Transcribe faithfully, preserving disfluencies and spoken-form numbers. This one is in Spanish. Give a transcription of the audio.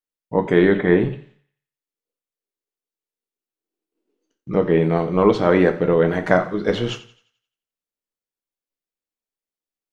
Ok, ok. Ok, no, no lo sabía, pero ven acá. Eso es